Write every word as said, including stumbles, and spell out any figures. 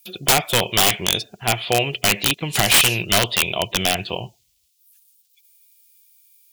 basalt magmas have formed by decompression melting of the mantle.